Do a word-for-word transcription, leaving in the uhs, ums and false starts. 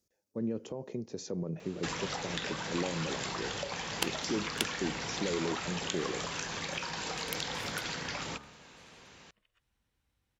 When you're talking to someone who has just started to learn the language, it's good to speak slowly and clearly.